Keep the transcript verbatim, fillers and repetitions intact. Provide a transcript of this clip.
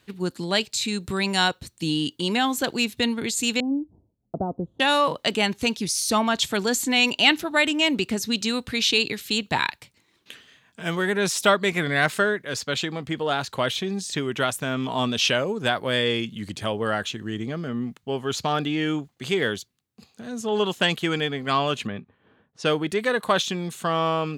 would like to bring up the emails that we've been receiving about the show. Again, thank you so much for listening and for writing in, because we do appreciate your feedback. And we're going to start making an effort, especially when people ask questions, to address them on the show. That way you can tell we're actually reading them, and we'll respond to you here as a little thank you and an acknowledgement. So we did get a question from